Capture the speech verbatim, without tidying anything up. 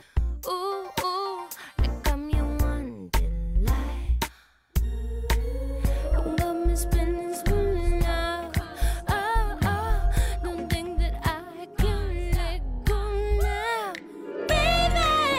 Ooh, ooh, like I'm your one delight. You got me spinning, spinning out. Oh, oh, don't think that I can let go now, baby.